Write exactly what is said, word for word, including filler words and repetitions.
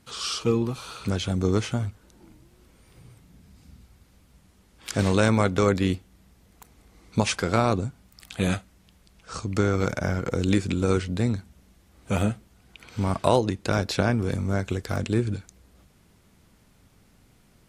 schuldig. Wij zijn bewustzijn. En alleen maar door die maskerade ja. gebeuren er uh, liefdeloze dingen. Uh-huh. Maar al die tijd zijn we in werkelijkheid liefde.